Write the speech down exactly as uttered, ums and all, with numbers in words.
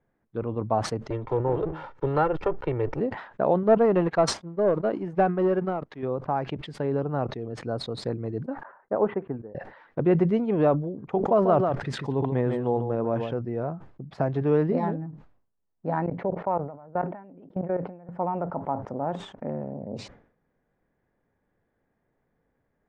olur, bahsettiğim konu olur. Bunlar çok kıymetli. Ya onlara yönelik aslında orada izlenmelerin artıyor, takipçi sayıların artıyor mesela sosyal medyada. Ya o şekilde. Ya bir de dediğin gibi ya bu çok fazla artık psikolog mezunu olmaya başladı ya. Sence de öyle değil Yani mi? yani çok fazla var. Zaten ikinci öğretimleri falan da kapattılar. Ee, işte